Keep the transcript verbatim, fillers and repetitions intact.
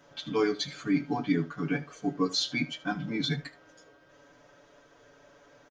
Loyalty-free audio codec for both speech and music.